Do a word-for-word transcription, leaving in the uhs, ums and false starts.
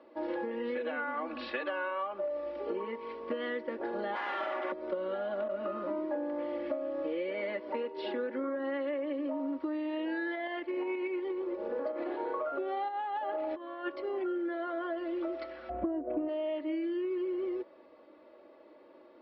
Sit down, sit down. If there's a cloud above, if it should rain, we'll let it. But for tonight, forget it.